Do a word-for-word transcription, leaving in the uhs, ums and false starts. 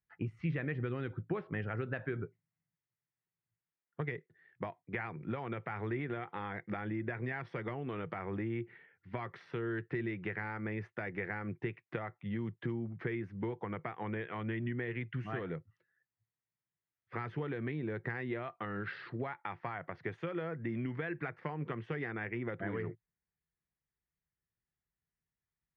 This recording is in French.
Et si jamais j'ai besoin d'un coup de pouce, bien, je rajoute de la pub. OK. Bon, regarde, là, on a parlé, là, en, dans les dernières secondes, on a parlé Voxer, Telegram, Instagram, TikTok, YouTube, Facebook. On a, on a, on a énuméré tout ouais. ça, là. François Lemay, là, quand il y a un choix à faire, parce que ça, là, des nouvelles plateformes comme ça, il en arrive à tous ben les oui. jours.